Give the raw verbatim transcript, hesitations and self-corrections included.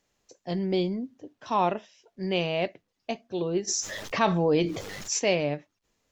yn mynd, corff, neb, eglwys, cafwyd, sef.